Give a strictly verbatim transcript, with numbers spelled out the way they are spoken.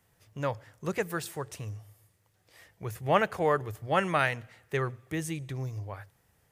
No, look at verse fourteen. With one accord, with one mind, they were busy doing what?